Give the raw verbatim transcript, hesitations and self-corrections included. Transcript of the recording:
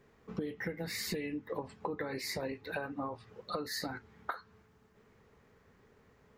Patroness saint of good eyesight and of Alsace.